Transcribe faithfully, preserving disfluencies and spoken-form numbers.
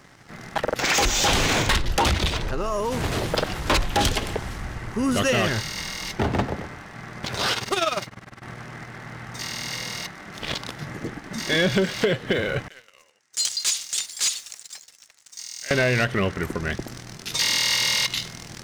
Hello? Who's knock, there? Knock. And now you're not going to open it for me.